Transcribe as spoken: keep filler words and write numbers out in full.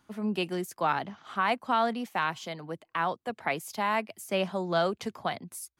from Giggly Squad. High quality fashion without the price tag. Say hello to Quince.